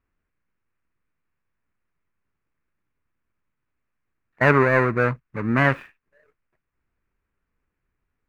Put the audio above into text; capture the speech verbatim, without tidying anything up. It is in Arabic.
حلو أوي ده، طب ماشي.